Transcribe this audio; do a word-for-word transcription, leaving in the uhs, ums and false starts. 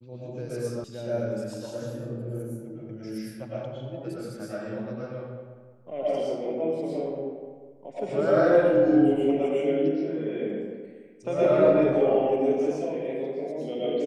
Aujourd'hui, parce que il a des sportifs, euh, je suis super content pour lui parce que ça allait vraiment bien. Ah, putain, ça fait longtemps que ça. En fait, faut faire Ouais, attention aux, aux actualités. T'as des, t'as des, genre, des adversaires avec lesquels tu penses qu'il va battre.